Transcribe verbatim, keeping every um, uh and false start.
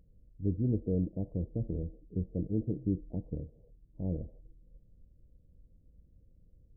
The genus name Acrocephalus is from ancient Greek akros, highest.